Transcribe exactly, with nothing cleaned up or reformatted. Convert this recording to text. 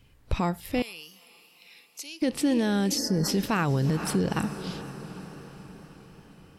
Parfait 这个字呢，其实是法文的字啊。